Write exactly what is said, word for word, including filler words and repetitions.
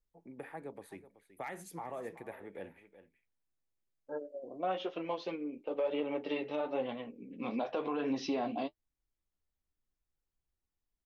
بحاجة بسيطة. فعايز اسمع رأيك كده يا حبيب قلبي. والله شوف، الموسم تبع ريال مدريد هذا يعني نعتبره للنسيان.